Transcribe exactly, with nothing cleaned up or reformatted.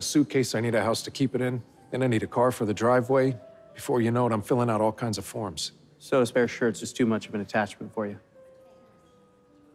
A suitcase, I need a house to keep it in. Then I need a car for the driveway. Before you know it, I'm filling out all kinds of forms. So a spare shirt's just too much of an attachment for you?